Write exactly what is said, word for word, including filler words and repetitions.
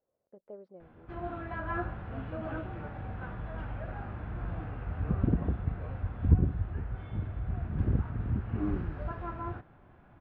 but there was no use.